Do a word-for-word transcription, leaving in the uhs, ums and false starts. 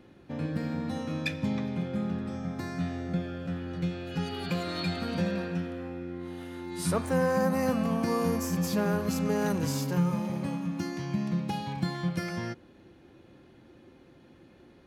Something in the woods that turns men to stone.